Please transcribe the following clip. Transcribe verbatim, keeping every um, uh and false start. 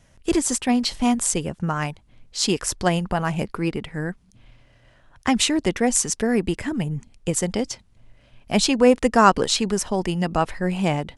"It is a strange fancy of mine," she explained when I had greeted her. "I'm sure the dress is very becoming, isn't it?" And she waved the goblet she was holding above her head.